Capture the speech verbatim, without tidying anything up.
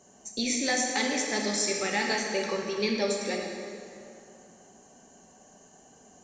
Las islas han estado separadas del continente australiano.